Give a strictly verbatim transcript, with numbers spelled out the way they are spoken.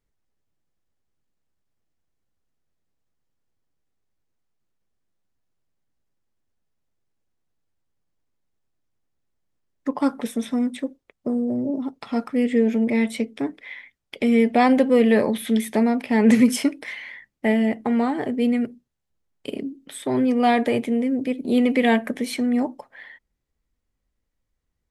Çok haklısın. Sana çok e, ha- hak veriyorum gerçekten. E, ben de böyle olsun istemem kendim için. E, ama benim e, son yıllarda edindiğim bir yeni bir arkadaşım yok.